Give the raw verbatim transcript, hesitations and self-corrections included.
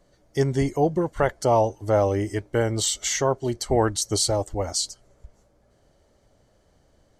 In the Oberprechtal valley it bends sharply towards the southwest.